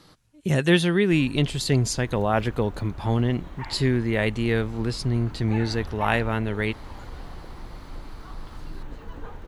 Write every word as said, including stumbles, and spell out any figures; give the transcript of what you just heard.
Yeah, there's a really interesting psychological component to the idea of listening to music live on the radio.